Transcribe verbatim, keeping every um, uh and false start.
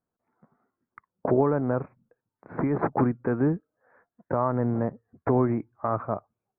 கோளநற் சேசுகுறித்தது தானென்ன தோழி – ஆகா!